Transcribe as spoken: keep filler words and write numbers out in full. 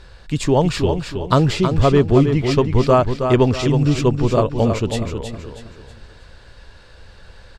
কিছু অংশ আংশিকভাবে বৈদিক সভ্যতা এবং সিন্ধু সভ্যতার অংশ ছিল।